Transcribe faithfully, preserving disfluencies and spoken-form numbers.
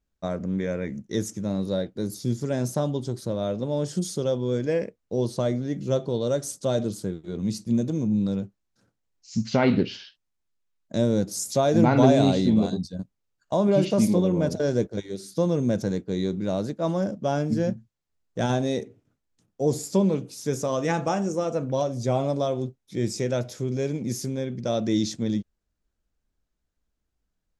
Vardım bir ara eskiden özellikle. Sülfür Ensemble çok severdim ama şu sıra böyle o saygıdelik rock olarak Strider seviyorum. Hiç dinledin mi bunları? Strider. Evet, Strider Ben de bunu bayağı hiç iyi duymadım. bence. Ama birazcık Hiç da Stoner duymadım abi. Metal'e de kayıyor. Stoner Metal'e kayıyor birazcık ama Hı hı. bence yani o Stoner kitlesi aldı. Yani bence zaten bazı canlılar bu şeyler türlerin isimleri bir daha değişmeli.